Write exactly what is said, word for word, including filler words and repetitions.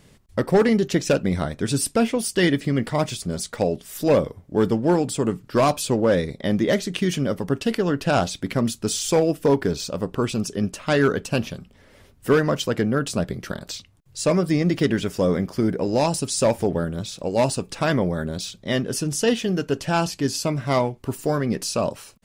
According to Csikszentmihalyi, there's a special state of human consciousness called flow, where the world sort of drops away and the execution of a particular task becomes the sole focus of a person's entire attention, very much like a nerd-sniping trance. Some of the indicators of flow include a loss of self-awareness, a loss of time awareness, and a sensation that the task is somehow performing itself.